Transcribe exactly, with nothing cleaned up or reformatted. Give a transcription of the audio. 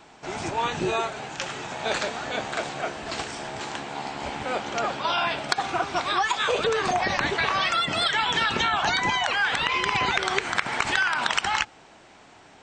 These ones up.